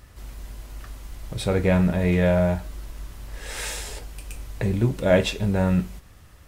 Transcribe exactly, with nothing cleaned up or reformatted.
I'll set again a uh, a loop edge, and then